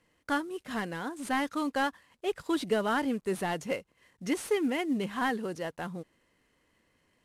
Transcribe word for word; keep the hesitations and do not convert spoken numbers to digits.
مقامی کھانا ذائقوں کا ایک خوشگوار امتزاج ہے جس سے میں نہال ہو جاتا ہوں۔